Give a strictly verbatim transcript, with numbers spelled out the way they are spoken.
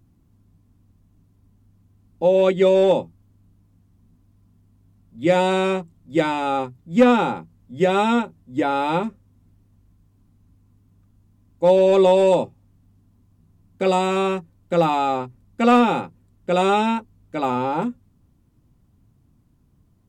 อย ยา ยา ย่า ยา ยา กอลอ กลา กลา กล้า กลา กลา